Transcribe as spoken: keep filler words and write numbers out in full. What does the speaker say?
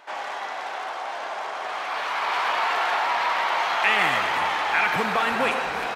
And at a combined weight